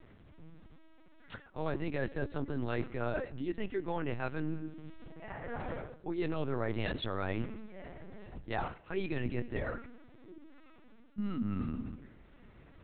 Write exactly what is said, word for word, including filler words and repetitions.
Oh, I think I said something like, uh, do you think you're going to heaven? Well, you know the right answer, right? Yeah, how are you going to get there? Hmm.